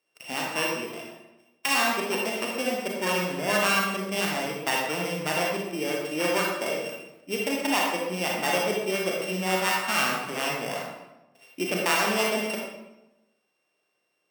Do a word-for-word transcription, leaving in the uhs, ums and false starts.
Capoeira. Ah, você tem que você depois morar na internet, tá vendo várias videos que eu gostei. E tem que lá, você tinha várias videos aqui na casa, né? E você fala minha